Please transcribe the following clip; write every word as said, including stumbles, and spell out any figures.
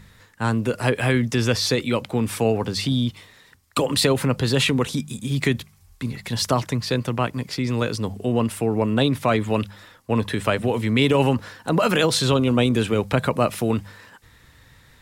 And how how does this set you up going forward? Has he got himself in a position where he he could be a kind of starting centre back next season? Let us know. oh one four one nine five one one oh two five. What have you made of him? And whatever else is on your mind as well, pick up that phone.